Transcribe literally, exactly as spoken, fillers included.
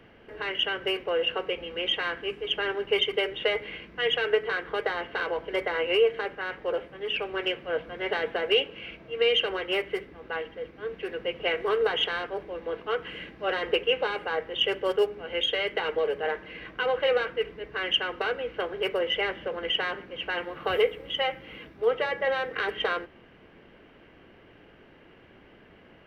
پنجشنبه بارش‌ها به نیمه شرقی کشورمون کشیده میشه. پنجشنبه تنها در سواحل دریای خزر، خراسان شمالی، خراسان رضوی، نیمه شمالی سیستان، بلوچستان، جنوب کرمان و شرق و هرمزگان بارندگی و وزش باد و کاهش دما رو دارن. اواخر وقت روز پنجشنبه هم این سامانه بارشی از شمال شرق کشورمون خارج میشه. مجددا از شنبه